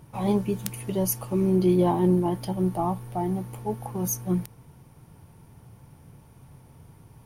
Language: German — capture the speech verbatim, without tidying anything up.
Der Verein bietet für das kommende Jahr einen weiteren Bauch-Beine-Po-Kurs an.